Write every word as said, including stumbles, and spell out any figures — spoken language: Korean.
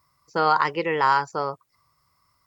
아기를 낳아서